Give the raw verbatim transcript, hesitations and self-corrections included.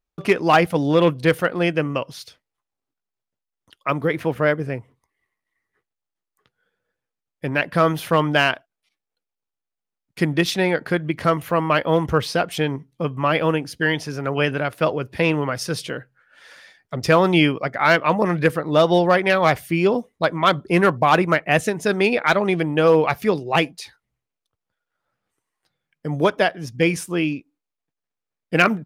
look at life a little differently than most. I'm grateful for everything. And that comes from that conditioning, or it could become from my own perception of my own experiences in a way that I felt with pain with my sister. I'm telling you, like I, I'm on a different level right now. I feel like my inner body, my essence of me, I don't even know. I feel light. And what that is basically, and I'm